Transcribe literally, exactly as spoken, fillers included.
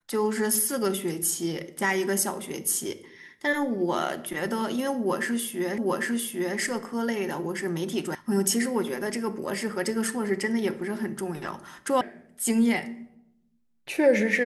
就是四个学期加一个小学期。但是我觉得，因为我是学我是学社科类的，我是媒体专。哎呦，其实我觉得这个博士和这个硕士真的也不是很重要，主要经验。确实是